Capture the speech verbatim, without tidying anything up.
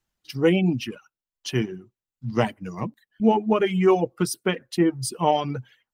stranger to Ragnarok. What what are your perspectives on